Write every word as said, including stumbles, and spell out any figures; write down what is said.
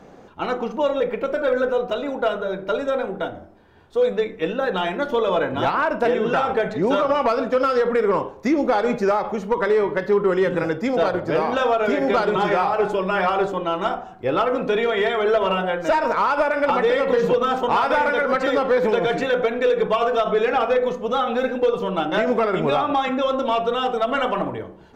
ஆனால் குஷ்பு அவர்களை கிட்டத்தட்ட வெளில தள்ளி விட்டாங்க, தள்ளி தானே விட்டாங்க. சோ இந்த எல்லா நான் என்ன சொல்ல வரேன்னா யார் தள்ளி விட்டா யூகமா பதில் சொன்னா அது எப்படி இருக்கணும்? திமுக அறிவிச்சுதா குஷ்பு கலிய கட்சி விட்டு வெளியேத்துறானே? திமுக அறிவிச்சுதா? வெளில வர திமுக அறிவிச்சுதா? யாரு சொன்னா யாரு சொன்னானா எல்லாருக்கும் தெரியும் ஏன் வெளில வராங்கன்னு. சார் ஆதாரங்கள் மட்டும் பேசுதா சொன்னா ஆதாரங்கள் மட்டும் தான் பேசுவோம். இந்த கட்சியில பெண்களுக்கு பாதுகாப்பு இல்லைன்னு அதே குஷ்பு தான் அங்க இருக்கும்போது சொன்னாங்க. திமுக இங்க வந்து மாத்துனா அது நம்ம என்ன பண்ண முடியும்?